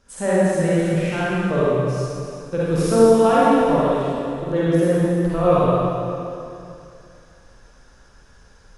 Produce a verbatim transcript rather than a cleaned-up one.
Cells made from shiny bones that were so highly polished that they resembled pearl.